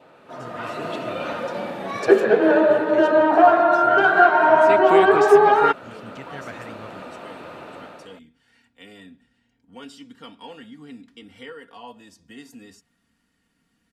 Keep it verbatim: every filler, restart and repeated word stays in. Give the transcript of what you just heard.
C'est curieux because people you can get there by heading over. That's right. I'm trying to tell you. And once you become owner, you in, inherit all this business.